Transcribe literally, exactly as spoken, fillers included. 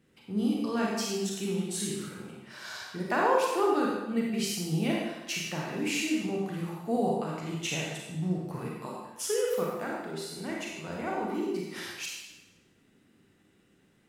ни латинскими цифрами, для того, чтобы на письме читающий мог легко отличать буквы от цифр, да, то есть, иначе говоря, увидеть,